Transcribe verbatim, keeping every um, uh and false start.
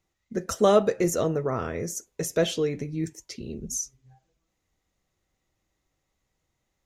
The club is on the rise, especially the youth teams.